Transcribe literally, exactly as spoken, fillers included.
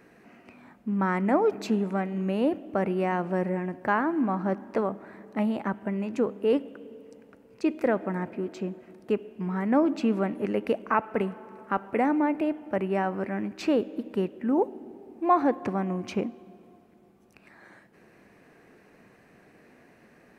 मानव जीवन में पर्यावरण का महत्व। अहीं आपणे जो एक चित्र पण आप्युं छे कि मानव जीवन एटले कि आपणे आपणा माटे पर्यावरण छे ए केटलुं महत्वनुं छे।